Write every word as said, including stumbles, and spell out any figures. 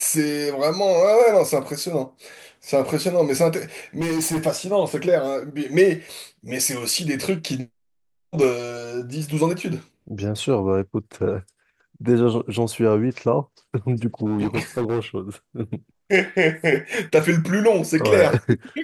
C'est vraiment, ouais, ouais, non, c'est impressionnant. C'est impressionnant, mais c'est inté- mais c'est fascinant, c'est clair, hein. Mais, mais, mais c'est aussi des trucs qui demandent euh, dix douze ans d'études. Bien sûr, bah écoute, euh, déjà j'en j'en suis à huit là, du coup il reste pas grand-chose. T'as fait le plus long, c'est Ouais, clair.